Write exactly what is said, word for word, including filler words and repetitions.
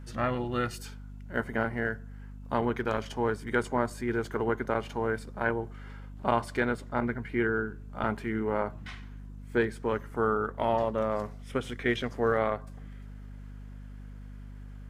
So I will list everything on here on Wicked Dodge Toys. If you guys want to see this, go to Wicked Dodge Toys. I will uh, scan this on the computer onto uh, Facebook for all the specification for uh,